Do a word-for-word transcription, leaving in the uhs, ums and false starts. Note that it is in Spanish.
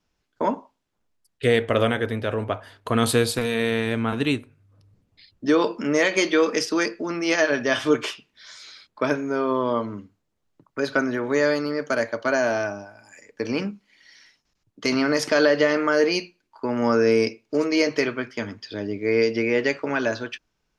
¿Cómo? Que, perdona que te interrumpa. ¿Conoces eh, Madrid? Yo, mira que yo estuve un día allá porque cuando, pues cuando yo fui a venirme para acá, para Berlín, tenía una escala allá en Madrid como de un día entero prácticamente. O sea, llegué, llegué allá como a las ocho.